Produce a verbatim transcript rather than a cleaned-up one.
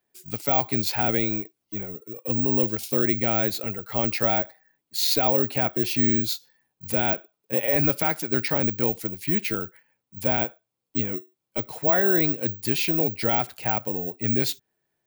the Falcons having, you know, a little over thirty guys under contract, salary cap issues that, and the fact that they're trying to build for the future, that, you know, acquiring additional draft capital in this